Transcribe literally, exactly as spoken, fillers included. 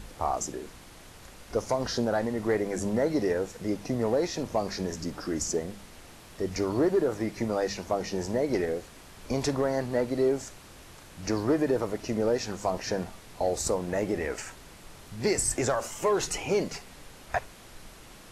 positive. The function that I'm integrating is negative, the accumulation function is decreasing, the derivative of the accumulation function is negative, integrand negative, derivative of accumulation function also negative. This is our first hint